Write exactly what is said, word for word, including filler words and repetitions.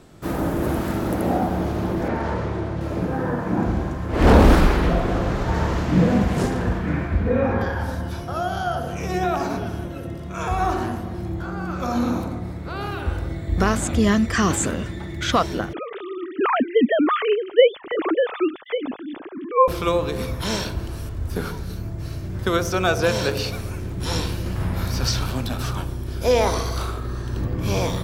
Basquian Castle, Schottland. Flori, du, du bist unersättlich. Das war wundervoll. Ja, ja.